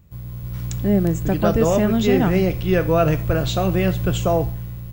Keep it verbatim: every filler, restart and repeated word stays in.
É, mas está acontecendo no geral. Vem aqui agora a recuperação, vem o pessoal